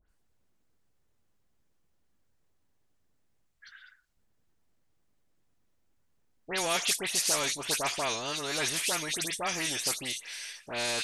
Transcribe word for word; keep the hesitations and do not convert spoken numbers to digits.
Eu acho que esse céu aí que você está falando, ele é justamente o de Parrilha, só que é,